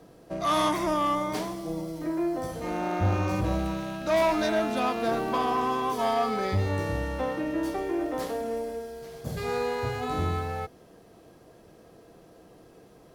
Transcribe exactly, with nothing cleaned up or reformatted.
Uh-huh. Don't let him drop that bomb on me.